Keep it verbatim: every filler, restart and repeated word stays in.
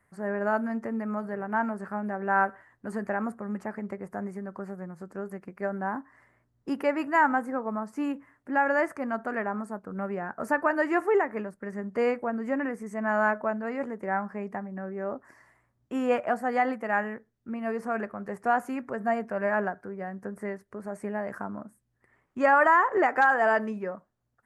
O sea, de verdad no entendemos, de la nada nos dejaron de hablar, nos enteramos por mucha gente que están diciendo cosas de nosotros, de que qué onda. Y que Vic nada más dijo como, sí, la verdad es que no toleramos a tu novia. O sea, cuando yo fui la que los presenté, cuando yo no les hice nada, cuando ellos le tiraron hate a mi novio, y, eh, o sea, ya literal, mi novio solo le contestó así, pues nadie tolera la tuya. Entonces, pues así la dejamos. Y ahora le acaba de dar anillo.